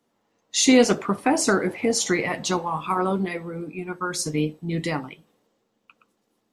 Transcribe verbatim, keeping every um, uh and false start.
She is a Professor of History at Jawaharlal Nehru University, New Delhi.